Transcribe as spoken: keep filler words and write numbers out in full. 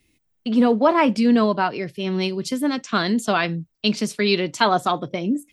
you know, what I do know about your family, which isn't a ton, so I'm anxious for you to tell us all the things,